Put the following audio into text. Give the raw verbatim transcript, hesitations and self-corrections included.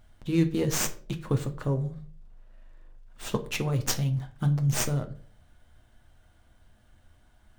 dubious, equivocal, fluctuating and uncertain.